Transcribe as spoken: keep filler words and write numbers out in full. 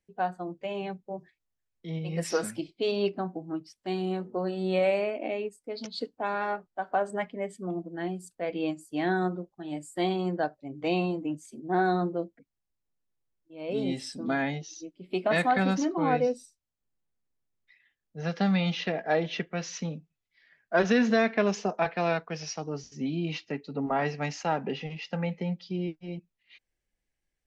passam um tempo, tem pessoas Isso. que ficam por muito tempo, e é, é isso que a gente está tá fazendo aqui nesse mundo, né? Experienciando, conhecendo, aprendendo, ensinando, e é Isso, isso. mas E o que ficam é são essas aquelas coisas. memórias. Exatamente. Aí, tipo assim, às vezes dá aquela, sa- aquela coisa saudosista e tudo mais, mas sabe, a gente também tem que